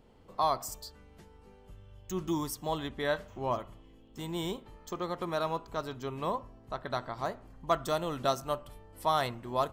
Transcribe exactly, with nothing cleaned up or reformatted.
asked to do small repair work. তিনি ছোটখাটো মেরামত কাজের জন্য তাকে ডাকা হয়, but Jainul does not find work